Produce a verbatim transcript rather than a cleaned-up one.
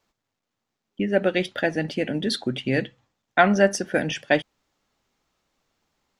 Dieser Bericht präsentiert und diskutiert Ansätze für entsprechende